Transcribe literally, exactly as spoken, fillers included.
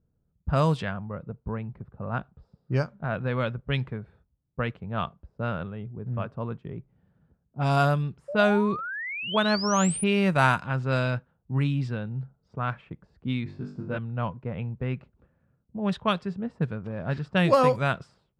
Pearl Jam were at the brink of collapse. Yeah. Uh, they were at the brink of breaking up, certainly, with mm. Vitology. Um, so whenever I hear that as a reason slash excuse as to them not getting big, I'm always quite dismissive of it. I just don't well, think that's